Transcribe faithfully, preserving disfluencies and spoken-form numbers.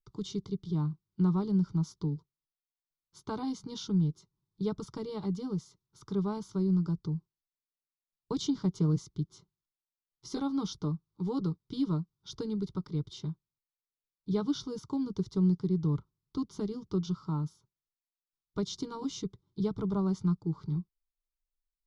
кучей тряпья, наваленных на стул. Стараясь не шуметь, я поскорее оделась, скрывая свою наготу. Очень хотелось пить. Все равно что, воду, пиво, что-нибудь покрепче. Я вышла из комнаты в темный коридор, тут царил тот же хаос. Почти на ощупь я пробралась на кухню.